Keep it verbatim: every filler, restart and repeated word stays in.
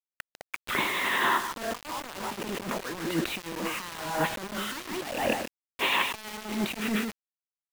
important to have some hindsight and to